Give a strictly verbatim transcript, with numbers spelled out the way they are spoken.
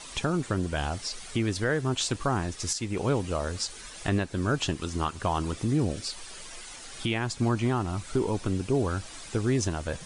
turned from the baths, he was very much surprised to see the oil jars, and that the merchant was not gone with the mules. He asked Morgiana, who opened the door, the reason of it,